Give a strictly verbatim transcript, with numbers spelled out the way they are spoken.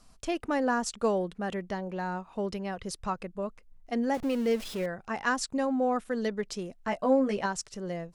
"Take my last gold," muttered Danglars, holding out his pocketbook, "and let me live here. I ask no more for liberty, I only ask to live."